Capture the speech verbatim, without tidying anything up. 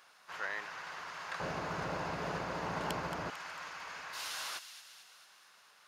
Train.